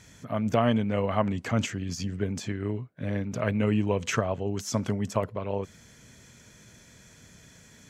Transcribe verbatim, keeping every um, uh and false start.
I'm dying to know how many countries you've been to, and I know you love travel, which is something we talk about all the time.